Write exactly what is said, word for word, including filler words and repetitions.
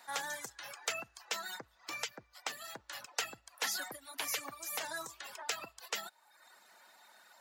Acho que não tem solução.